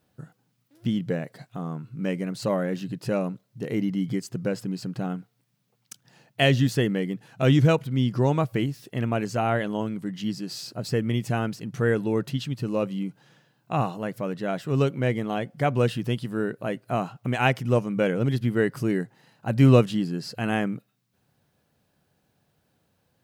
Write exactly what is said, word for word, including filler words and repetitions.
feedback. Um, Megan, I'm sorry. As you could tell, the A D D gets the best of me sometime. As you say, Megan, uh, you've helped me grow in my faith and in my desire and longing for Jesus. I've said many times in prayer, Lord, teach me to love you. Ah, oh, like Father Josh. Well, look, Megan, like, God bless you. Thank you for, like, ah, uh, I mean, I could love him better. Let me just be very clear. I do love Jesus, and I'm